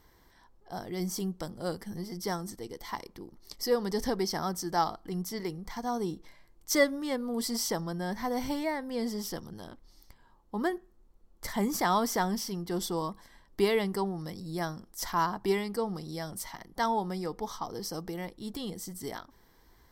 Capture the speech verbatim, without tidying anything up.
呃，人心本恶，可能是这样子的一个态度，所以我们就特别想要知道林志玲她到底真面目是什么呢？她的黑暗面是什么呢？我们很想要相信，就说别人跟我们一样差，别人跟我们一样惨，当我们有不好的时候，别人一定也是这样。